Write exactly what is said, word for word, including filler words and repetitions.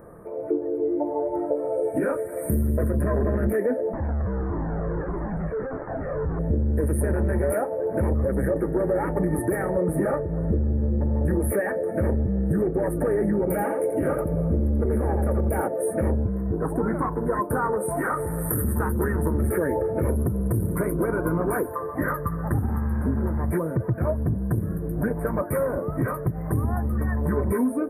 Yep, that's a code on a nigga. If it set a nigga up, no. If it helped a brother out when he was down on his luck, you a fat, no. You a boss player, you a Mac, yeah. Let me all talk about it, no. Y'all still be popping y'all collars, yeah. Stock rims on the straight, no. Paint wetter than a lake, yeah. Who's in my blood, no. Bitch, I'm a thug, yeah. You a loser?